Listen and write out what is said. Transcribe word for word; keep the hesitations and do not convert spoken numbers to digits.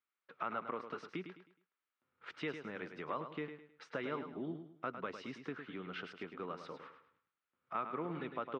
Она просто спит? В тесной раздевалке стоял гул от басистых юношеских голосов. Огромный поток